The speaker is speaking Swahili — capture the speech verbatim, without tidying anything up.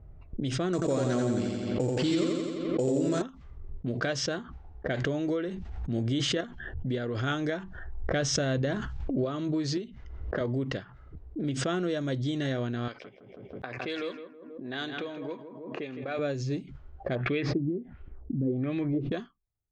Mifano kwa wanaume: Opio, Ouma, Mukasa, Katongole, Mugisha, Byaruhanga, Kasada, Wambuzi, Kaguta. Mifano ya majina ya wanawake: Akelo, Nantongo, Kembabazi, Katwesige, Bainomugisha,